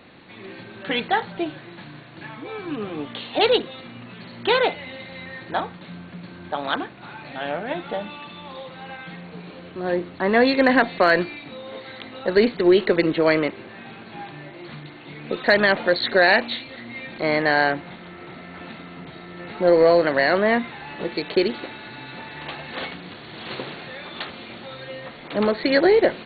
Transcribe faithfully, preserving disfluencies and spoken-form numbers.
Pretty dusty. Hmm, kitty. Get it. No? Don't want it? All right, then. Well, I know you're going to have fun. At least a week of enjoyment. Take time out for a scratch and uh, a little rolling around there with your kitty. And we'll see you later.